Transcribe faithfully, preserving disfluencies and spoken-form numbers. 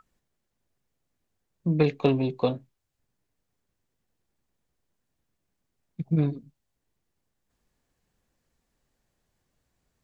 बिल्कुल बिल्कुल। हम्म।